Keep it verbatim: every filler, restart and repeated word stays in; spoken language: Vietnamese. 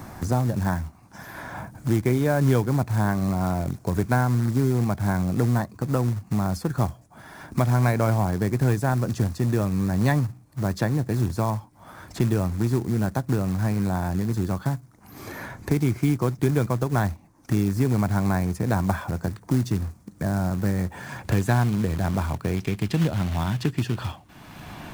giao nhận hàng. Vì cái nhiều cái mặt hàng của Việt Nam như mặt hàng đông lạnh cấp đông mà xuất khẩu, mặt hàng này đòi hỏi về cái thời gian vận chuyển trên đường là nhanh và tránh được cái rủi ro trên đường, ví dụ như là tắc đường hay là những cái rủi ro khác. Thế thì khi có tuyến đường cao tốc này thì riêng về mặt hàng này sẽ đảm bảo được cái quy trình à, về thời gian để đảm bảo cái cái cái chất lượng hàng hóa trước khi xuất khẩu.